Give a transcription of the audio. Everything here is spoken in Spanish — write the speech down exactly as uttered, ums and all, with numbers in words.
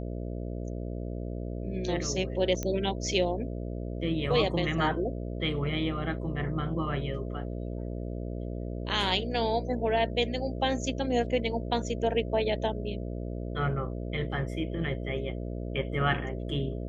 No Pero sé, bueno, podría ser una opción. te llevo Voy a a comer ma- pensarlo. te voy a llevar a comer mango a Valledupar. Ay, no, mejor venden un pancito, mejor que venden un pancito rico allá también. No, no, el pancito no está allá, es de Barranquilla.